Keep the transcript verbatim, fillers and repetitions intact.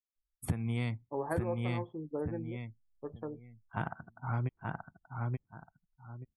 مستنياه هو حلو اصلا مستنياه هاوس اوف دراجون ده؟ مستنياه متفرجتش عليه. مستنياه ه- هعمل ه- هعمل هعمل